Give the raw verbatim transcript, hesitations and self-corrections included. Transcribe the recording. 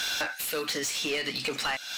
filters here that you can play